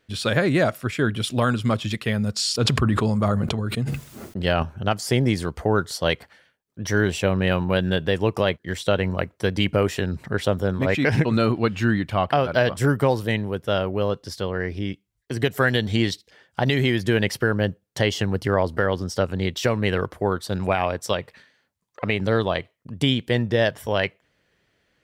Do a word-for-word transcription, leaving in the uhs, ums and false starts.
just say, hey, yeah, for sure. Just learn as much as you can. That's that's a pretty cool environment to work in. Yeah. And I've seen these reports, like Drew has shown me them, when they look like you're studying like the deep ocean or something. Make like sure people know what Drew you're talking oh, about. Uh, Drew Goldsveen with uh, Willett Distillery. He is a good friend, and he's, I knew he was doing experimentation with Urals barrels and stuff, and he had shown me the reports, and wow, it's like, I mean, they're like deep, in depth, like